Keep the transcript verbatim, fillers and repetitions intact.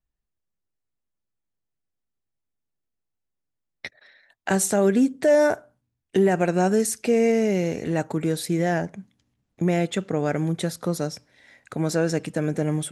Hasta ahorita, la verdad es que la curiosidad me ha hecho probar muchas cosas. Como sabes, aquí también tenemos